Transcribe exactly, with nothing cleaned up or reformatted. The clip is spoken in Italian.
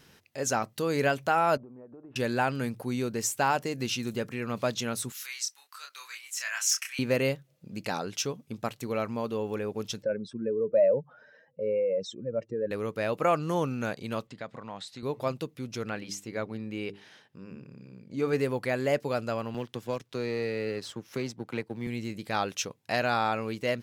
Esatto, in realtà duemiladodici è l'anno in cui io d'estate decido di aprire una pagina su Facebook dove iniziare a scrivere di calcio, in particolar modo volevo concentrarmi sull'europeo, e sulle partite dell'europeo, però non in ottica pronostico quanto più giornalistica, quindi mh, io vedevo che all'epoca andavano molto forte su Facebook le community di calcio, erano i tempi